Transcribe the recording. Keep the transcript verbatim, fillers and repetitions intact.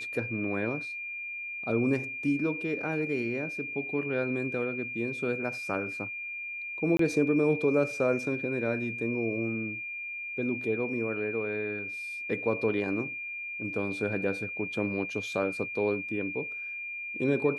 músicas nuevas. Algún estilo que agregué hace poco realmente, ahora que pienso, es la salsa. Como que siempre me gustó la salsa en general y tengo un peluquero, mi barbero es ecuatoriano, entonces allá se escucha mucho salsa todo el tiempo. Y me corta